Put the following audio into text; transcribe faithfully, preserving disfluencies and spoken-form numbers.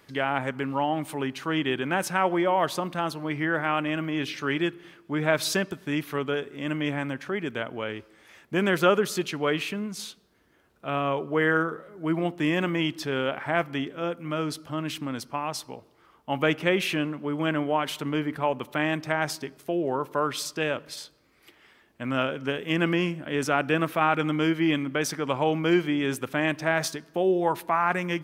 guy had been wrongfully treated. And that's how we are. Sometimes when we hear how an enemy is treated, we have sympathy for the enemy and they're treated that way. Then there's other situations uh, where we want the enemy to have the utmost punishment as possible. On vacation, we went and watched a movie called The Fantastic Four: First Steps. And the, the enemy is identified in the movie, and basically the whole movie is the Fantastic Four fighting